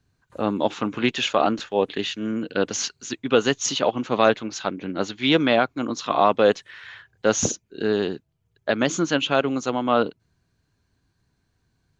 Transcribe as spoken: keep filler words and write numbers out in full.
ähm, auch von politisch Verantwortlichen, äh, das übersetzt sich auch in Verwaltungshandeln. Also wir merken in unserer Arbeit, dass äh, Ermessensentscheidungen, sagen wir mal,